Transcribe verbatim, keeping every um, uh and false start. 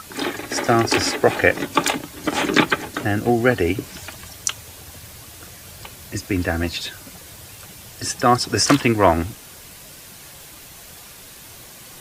starter sprocket, and already it's been damaged. It starts, there's something wrong.